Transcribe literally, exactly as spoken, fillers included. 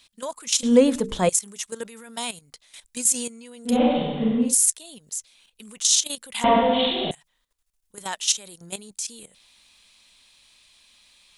nor could she leave the place in which Willoughby remained, busy in new engagements and new schemes in which she could have a share, without shedding many tears.